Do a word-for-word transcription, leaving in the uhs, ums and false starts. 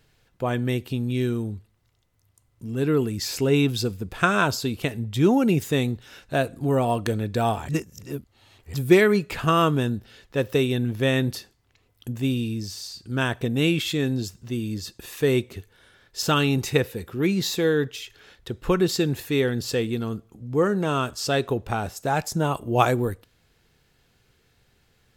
by making you literally slaves of the past, so you can't do anything, that we're all going to die. It's very common that they invent these machinations, these fake scientific research to put us in fear and say, you know, we're not psychopaths. That's not why we're